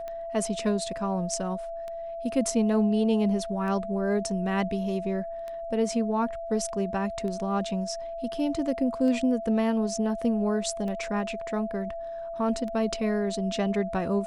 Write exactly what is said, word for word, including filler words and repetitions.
as he chose to call himself. He could see no meaning in his wild words and mad behavior, but as he walked briskly back to his lodgings, he came to the conclusion that the man was nothing worse than a tragic drunkard, haunted by terrors engendered by over